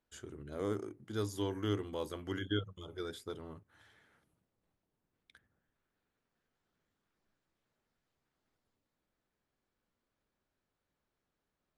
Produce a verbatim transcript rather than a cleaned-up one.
Şurum ya. Biraz zorluyorum bazen. Buliliyorum arkadaşlarımı.